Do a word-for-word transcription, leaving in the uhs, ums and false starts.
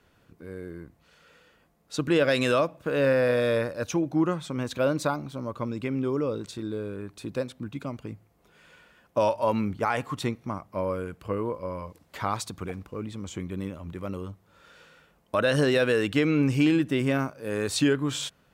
Øh, så blev jeg ringet op af, af to gutter, som havde skrevet en sang, som var kommet igennem nåleøjet til, øh, til Dansk Melodi Grand Prix. Og om jeg kunne tænke mig at prøve at kaste på den, prøve ligesom at synge den ind, om det var noget. Og der havde jeg været igennem hele det her øh, cirkus.